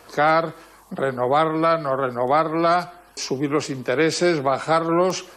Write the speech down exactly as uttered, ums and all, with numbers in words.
renovarla, no renovarla, subir los intereses, bajarlos.